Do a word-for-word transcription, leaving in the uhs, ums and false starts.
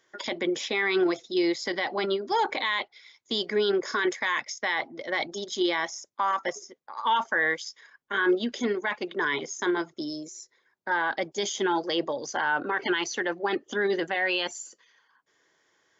had been sharing with you, so that when you look at the green contracts that, that D G S office offers, um, you can recognize some of these uh, additional labels. Uh, Mark and I sort of went through the various